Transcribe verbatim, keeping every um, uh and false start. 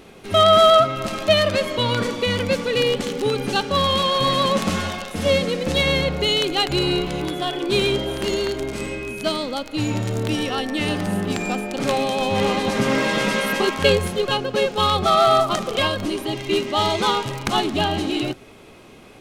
Первый спор, первый клич, будь готов. В синем небе я вижу зорницы золотых пионерских костров. Спой песню, как бывало, отрядный запевала, а я ее